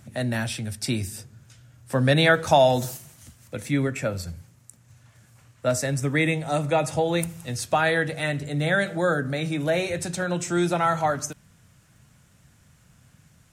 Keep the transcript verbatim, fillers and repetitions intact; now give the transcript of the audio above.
and gnashing of teeth. For many are called, but few are chosen. Thus ends the reading of God's holy, inspired, and inerrant word. May he lay its eternal truths on our hearts.